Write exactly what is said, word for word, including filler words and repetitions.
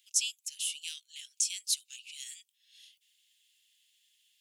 金则需要两千九百元。